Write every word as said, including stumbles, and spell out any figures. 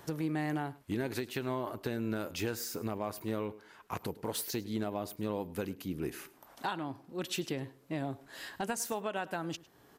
jména. Jinak řečeno, ten jazz na vás měl a to prostředí na vás mělo veliký vliv. Ano, určitě, jo. A ta svoboda tam.